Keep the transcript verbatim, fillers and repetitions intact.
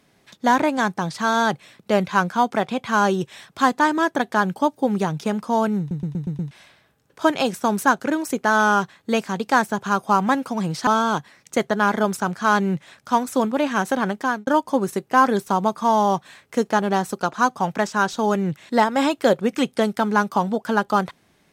และแรงงานต่างชาติเดินทางเข้าประเทศไทยภายใต้มาตรการควบคุมอย่างเข้มข้นพลเอกสมศักดิ์รุ่งสิตาเลขาธิการสภาความมั่นคงแห่งชาติเจตนารมณ์สำคัญของศูนย์บริหารสถานการณ์โรคโควิด สิบเก้า หรือสบคคือการดูแลสุขภาพของประชาชนและไม่ให้เกิดวิกฤตเกินกำลังของบุคลากร